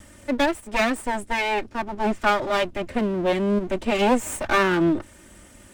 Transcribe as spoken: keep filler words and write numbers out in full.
My best guess is they probably felt like they couldn't win the case. Um,